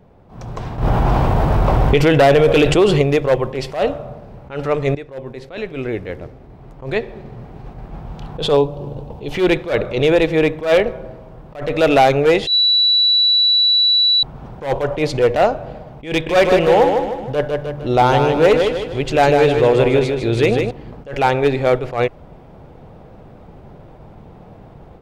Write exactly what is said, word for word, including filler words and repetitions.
It will dynamically choose Hindi properties file, and from Hindi properties file it will read data. Okay. So if you required, anywhere if you required particular language properties data, you require to know that, that, that language, which language browser you is using, that language you have to find.